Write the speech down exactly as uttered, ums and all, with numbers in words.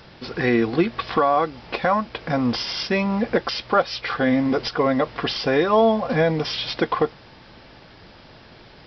A Leapfrog Count and Sing Express train that's going up for sale, and it's just a quick